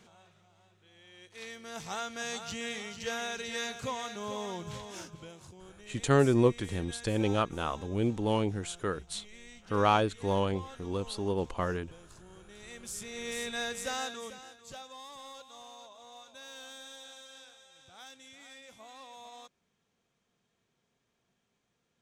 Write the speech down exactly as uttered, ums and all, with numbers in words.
She turned and looked at him, standing up now, the wind blowing her skirts, her eyes glowing, her lips a little parted.